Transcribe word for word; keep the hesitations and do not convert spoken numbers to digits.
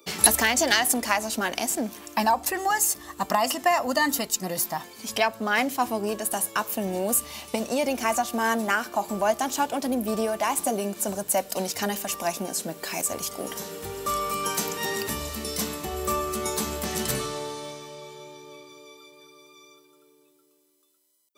Was kann ich denn alles zum Kaiserschmarrn essen? Ein Apfelmus, ein Preiselbeer oder ein Zwetschgenröster. Ich glaube, mein Favorit ist das Apfelmus. Wenn ihr den Kaiserschmarrn nachkochen wollt, dann schaut unter dem Video, da ist der Link zum Rezept und ich kann euch versprechen, es schmeckt kaiserlich gut.